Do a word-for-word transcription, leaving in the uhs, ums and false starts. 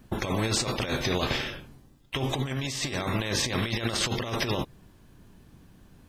mu je zapretila. Tokom emisije Amnezija Miljana se obratila